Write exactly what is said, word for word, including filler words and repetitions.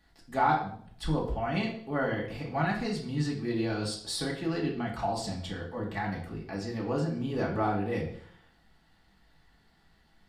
got to a point where one of his music videos circulated my call center organically, as in it wasn't me that brought it in.